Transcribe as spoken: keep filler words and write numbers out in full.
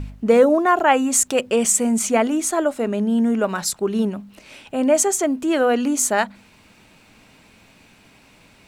de una raíz que esencializa lo femenino y lo masculino. En ese sentido, Elisa